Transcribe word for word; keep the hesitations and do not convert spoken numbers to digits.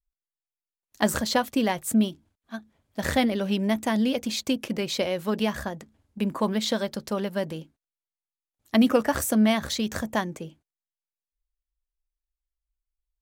אז חשבתי לעצמי, אה, לכן אלוהים נתן לי את אשתי כדי שאעבוד יחד, במקום לשרת אותו לבדי. אני כל כך שמח שהתחתנתי.